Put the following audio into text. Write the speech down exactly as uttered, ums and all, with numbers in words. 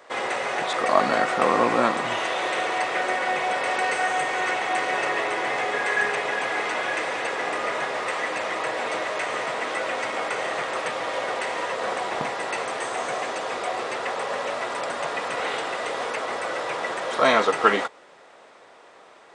Let's go on there for a little bit. This thing has a pretty